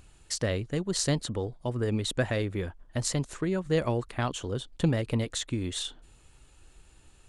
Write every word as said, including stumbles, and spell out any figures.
Next day they were sensible of their misbehaviour, and sent three of their old counsellors to make an excuse.